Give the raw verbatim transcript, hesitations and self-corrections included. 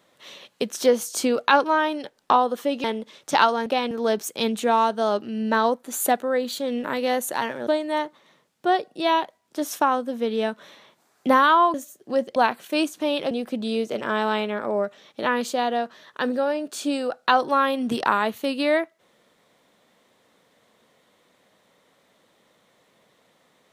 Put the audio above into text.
It's just to outline all the figures and to outline again the lips and draw the mouth separation, I guess. I don't really explain that. But yeah, just follow the video. Now, with black face paint, and you could use an eyeliner or an eyeshadow, I'm going to outline the eye figure.